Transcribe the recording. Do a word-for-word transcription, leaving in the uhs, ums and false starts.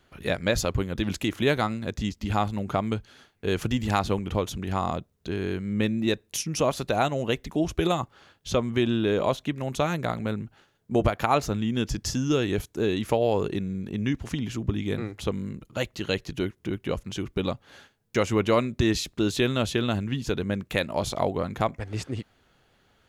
ja, masser af point, og det vil ske flere gange, at de, de har sådan nogle kampe, øh, fordi de har så ungt et hold, som de har. Øh, men jeg synes også, at der er nogle rigtig gode spillere, som vil øh, også give dem nogle sejre en gang imellem. Moberg Karlsson lignede til tider i, efter, øh, i foråret en, en ny profil i Superligaen, mm. som rigtig, rigtig dyg, dygtig offensiv spiller. Joshua John, det er blevet sjældnere og sjældnere, han viser det, men kan også afgøre en kamp. Men næsten helt